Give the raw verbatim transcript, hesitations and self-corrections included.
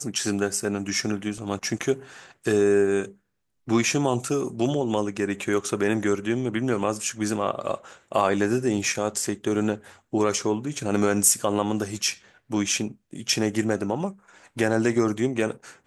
çizim derslerinden düşünüldüğü zaman. Çünkü e, bu işin mantığı bu mu olmalı gerekiyor, yoksa benim gördüğüm mü bilmiyorum. Az buçuk bizim a- a- ailede de inşaat sektörüne uğraş olduğu için hani mühendislik anlamında hiç bu işin içine girmedim ama genelde gördüğüm,